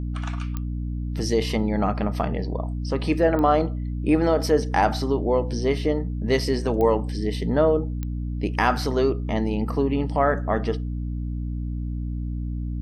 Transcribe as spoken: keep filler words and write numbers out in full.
position you're not going to find as well. So keep that in mind. Even though it says absolute world position, this is the world position node. The absolute and the including part are just